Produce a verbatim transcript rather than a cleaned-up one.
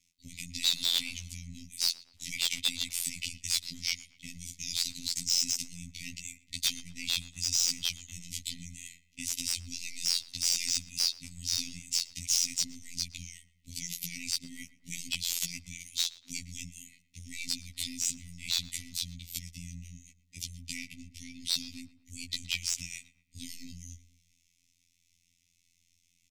When conditions change without notice, quick strategic thinking is crucial, and with obstacles consistently impending, determination is essential in overcoming them. It's this willingness, decisiveness, and resilience that sets Marines apart. With our fighting spirit, we don't just fight battles, we win them. Marines are the constant our nation counts on to fight the unknown. With our adaptable problem solving, we do just that. Learn more.